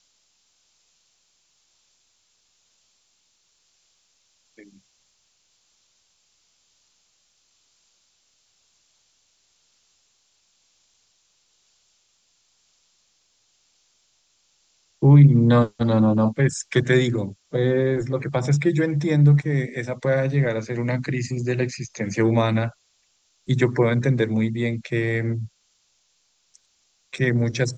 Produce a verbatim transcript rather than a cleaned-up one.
Sí. Uy, no, no, no, no, pues, ¿qué te digo? Pues lo que pasa es que yo entiendo que esa pueda llegar a ser una crisis de la existencia humana y yo puedo entender muy bien que, que muchas